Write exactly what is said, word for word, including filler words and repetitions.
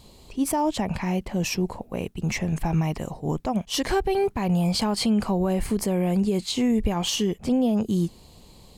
提早展开特殊口味冰券贩卖的活动。史克冰百年校庆口味负责人叶之瑜表示，今年以